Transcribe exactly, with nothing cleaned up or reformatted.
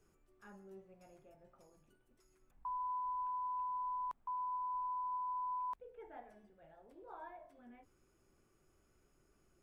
I'm losing any game of Call of Duty. Because I don't do it a lot when I...